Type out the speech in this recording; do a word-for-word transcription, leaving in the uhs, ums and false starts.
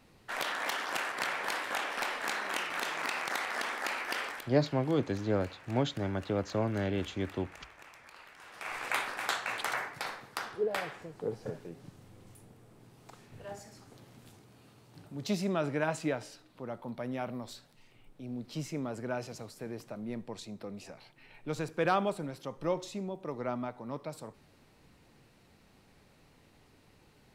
Я смогу это сделать. Мощная мотивационная речь YouTube. Muchísimas gracias por acompañarnos y muchísimas gracias a ustedes también por sintonizar. Los esperamos en nuestro próximo programa con otras sorpresas.